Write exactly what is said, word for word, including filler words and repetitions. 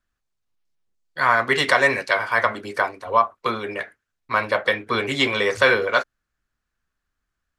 อ่าวิธีการเล่นเนี่ยจะคล้ายๆกับบีบีกันแต่ว่าปืนเนี่ยมันจะเป็นปืนที่ยิงเลเซอร์แล้ว